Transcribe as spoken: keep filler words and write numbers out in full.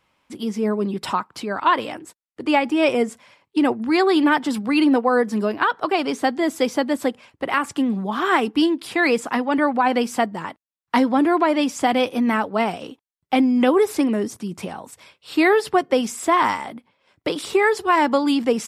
It's easier when you talk to your audience. But the idea is, you know, really not just reading the words and going, oh, okay, they said this, they said this, like, but asking why, being curious. I wonder why they said that. I wonder why they said it in that way. And noticing those details. Here's what they said, but here's why I believe they